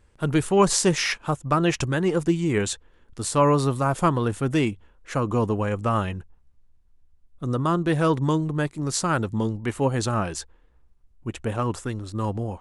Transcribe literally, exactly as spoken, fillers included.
And before Sish hath banished many of the years, the sorrows of thy family for thee shall go the way of thine. And the man beheld Mung making the sign of Mung before his eyes, which beheld things no more.